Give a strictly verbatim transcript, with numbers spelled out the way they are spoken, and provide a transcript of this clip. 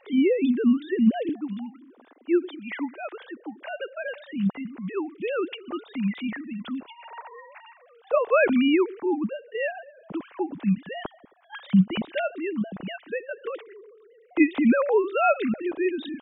E ainda no cenário do mundo, eu que me julgava sepultada para sempre no meu véu de inocência e juventude. Salvar-me o fogo da terra, do fogo do inferno, assim pensava eu na minha fé católica. E se não ousava em dever os